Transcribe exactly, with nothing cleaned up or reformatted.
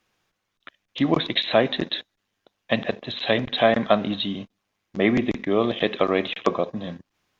He was excited and at the same time uneasy; maybe the girl had already forgotten him.